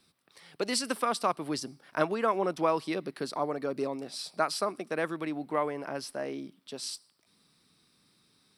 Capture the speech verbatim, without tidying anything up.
But this is the first type of wisdom, and we don't want to dwell here because I want to go beyond this. That's something that everybody will grow in as they just